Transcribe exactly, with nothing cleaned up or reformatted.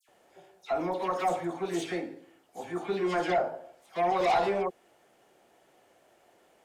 المطلقة في كل شيء وفي كل مجال، فهو العليم